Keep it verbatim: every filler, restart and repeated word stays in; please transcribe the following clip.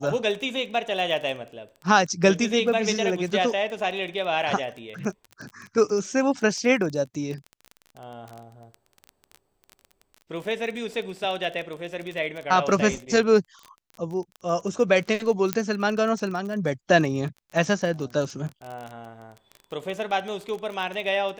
वो गलती से एक बार चला जाता है, मतलब हाँ गलती से एक बार बेचारा घुस जाता है तो सारी लड़कियां बाहर आ जाती है, तो उससे वो फ्रस्ट्रेट हो जाती है। हाँ हाँ हाँ प्रोफेसर भी उससे गुस्सा हो जाता है, प्रोफेसर भी साइड में खड़ा होता है। प्रोफेसर भी वो आ, उसको बैठने को बोलते हैं सलमान खान, और सलमान खान बैठता नहीं है, ऐसा शायद होता है उसमें। हाँ हाँ हाँ प्रोफेसर बाद में उसके ऊपर मारने गया होता